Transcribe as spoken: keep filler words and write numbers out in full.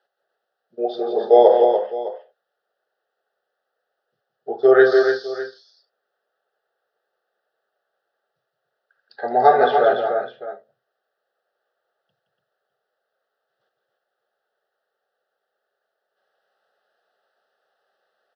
موسى صباح وتوريس كان مهمش فعلا.